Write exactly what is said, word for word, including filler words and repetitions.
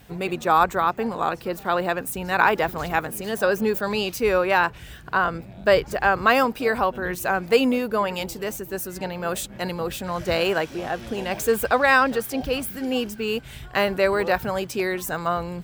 maybe jaw-dropping. A lot of kids probably haven't seen that. I definitely haven't seen it, so it was new for me too, yeah. Um, but uh, my own peer helpers, um, they knew going into this that this was going to be emo- an emotional day. Like, we have Kleenexes around just in case the needs be, and there were definitely tears among